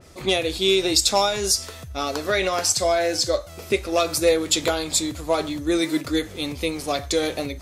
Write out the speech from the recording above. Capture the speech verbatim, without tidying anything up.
Looking at it here, these tyres, uh, they're very nice tyres, got thick lugs there which are going to provide you really good grip in things like dirt and the